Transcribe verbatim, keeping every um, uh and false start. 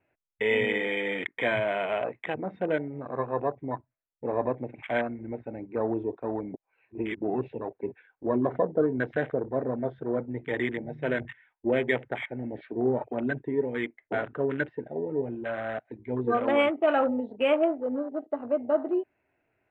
آآ ك كمثلًا رغباتنا رغباتنا في الحياة إن مثلًا أتجوّز وأكوّن بأسرة وكده، والّا أفضّل إني أسافر برّه مصر وأبني كاريري مثلًا وآجي أفتح هنا مشروع، والّا أنتِ إيه رأيِك؟ أكوّن نفْسي الأول والّا أتجوّز والله الأول؟ أنت لو مش جاهز إن أنت تفتح بيت بدري